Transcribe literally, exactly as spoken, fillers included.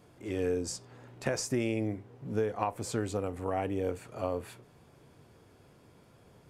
is testing the officers on a variety of, of